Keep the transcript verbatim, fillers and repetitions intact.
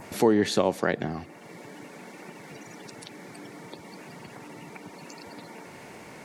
for yourself right now.